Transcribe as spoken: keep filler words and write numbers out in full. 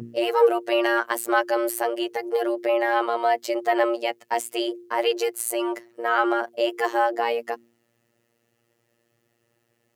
एवं रूपेण अस्माकं संगीतज्ञरूपेण मम चिन्तनं यत् अस्ति अरिजित् सिंह नाम एकः गायकः